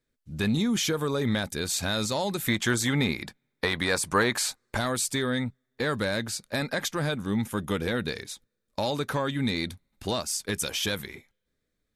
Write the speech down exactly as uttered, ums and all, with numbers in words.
The new Chevrolet Mantis has all the features you need: A B S brakes, power steering, airbags, and extra headroom for good hair days. All the car you need, plus it's a Chevy.